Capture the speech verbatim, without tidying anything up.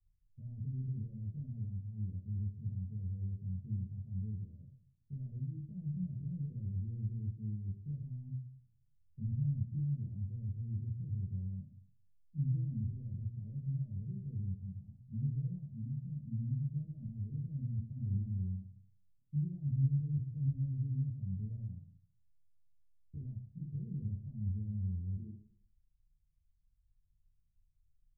那对于这个郑来讲，他也是一个四档，或者说我想自己打反对者，对吧？但是现在国内这个，我觉得就是缺乏怎么说呢，监管或者说一些社会责任。你就像你说的，这小额持贷我就可以给你放款，你是学生，你拿身你拿身份证来，我一份给你放个一万块钱，一万块钱对于正常人来说已经很多了，对吧？你可以给他放一些那个额度。